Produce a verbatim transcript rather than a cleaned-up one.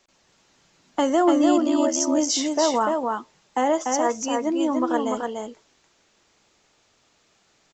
Ad awen-yili wass-nni d ccfawa, ara tettɛeggidem i Umeɣlal.